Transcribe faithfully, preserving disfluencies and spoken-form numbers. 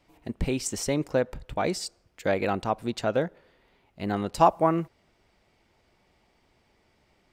and paste the same clip twice, drag it on top of each other, and on the top one,